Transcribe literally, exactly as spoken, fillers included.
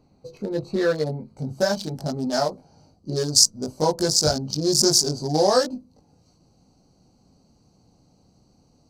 The Trinitarian confession coming out is the focus on Jesus as Lord,